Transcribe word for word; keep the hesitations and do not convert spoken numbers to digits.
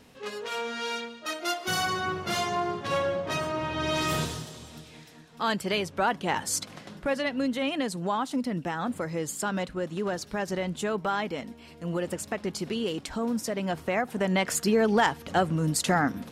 On today's broadcast, President Moon Jae-in is Washington-bound for his summit with U S. President Joe Biden in what is expected to be a tone-setting affair for the next year left of Moon's term.